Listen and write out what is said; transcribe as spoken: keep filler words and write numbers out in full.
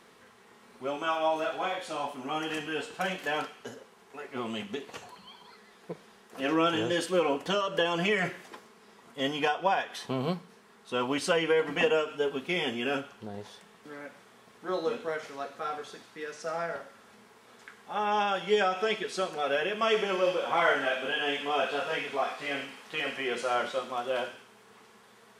We'll melt all that wax off and run it into this tank down. Let go of me, bit. It'll run in this little tub down here, and you got wax. Mm-hmm. So we save every bit up that we can, you know. Nice. Right. Real low pressure, like five or six P S I, or? Uh, yeah, I think it's something like that. It may be a little bit higher than that, but it ain't much. I think it's like ten, ten P S I or something like that.